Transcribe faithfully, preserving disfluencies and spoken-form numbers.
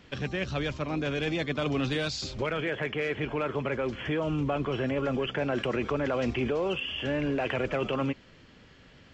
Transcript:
G T, Javier Fernández de Heredia, ¿qué tal? Buenos días. Buenos días, hay que circular con precaución. Bancos de niebla en Huesca, en Alto Rincón, en la veintidós, en la carretera autonómica.